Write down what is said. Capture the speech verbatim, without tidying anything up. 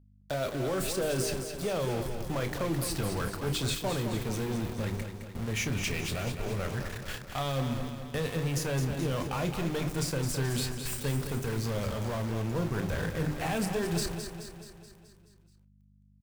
Uh, Worf says, yo, my codes still work, which is funny because they didn't, like, they should have changed that, but whatever. Um, and, and he said, you know, I can make the sensors think that there's a, a Romulan warbird there. And as they're dis-